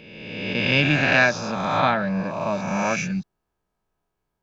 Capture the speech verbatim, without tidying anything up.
Maybe the gases of firing that caused the Martians